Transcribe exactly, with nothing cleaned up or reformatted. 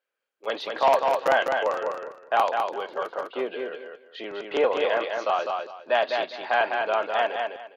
When she when called she called her friend, friend for help, help with her computer, she repeatedly emphasized that she hadn't done anything.